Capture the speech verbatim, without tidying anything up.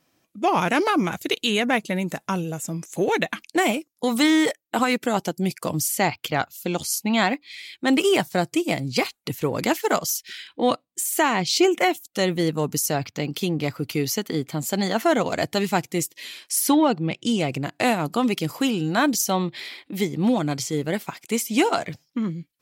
vara mamma, för det är verkligen inte alla som får det. Nej, och vi har ju pratat mycket om säkra förlossningar, men det är för att det är en hjärtefråga för oss. Och särskilt efter vi var besökte Nkinga-sjukhuset i Tanzania förra året, där vi faktiskt såg med egna ögon vilken skillnad som vi månadsgivare faktiskt gör. Mm.